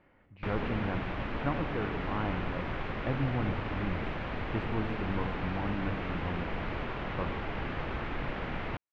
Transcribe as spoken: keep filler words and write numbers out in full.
joking them. It's not like they're lying. Like, everyone agrees this was the most monumental moment of